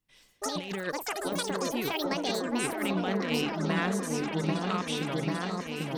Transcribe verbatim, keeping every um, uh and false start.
Later, let's start with you. Starting Monday, masks will be optional.